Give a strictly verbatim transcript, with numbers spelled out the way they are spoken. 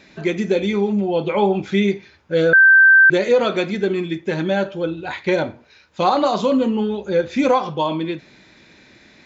جديدة ليهم ووضعهم في دائرة جديدة من الاتهامات والأحكام. فأنا أظن أنه في رغبة من